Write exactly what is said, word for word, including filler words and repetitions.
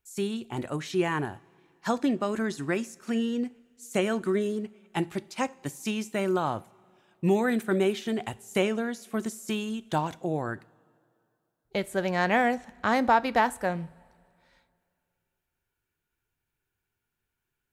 Sea and Oceana, helping boaters race clean, sail green, and protect the seas they love. More information at sailors for the sea dot org. It's Living on Earth. I'm Bobby Bascom.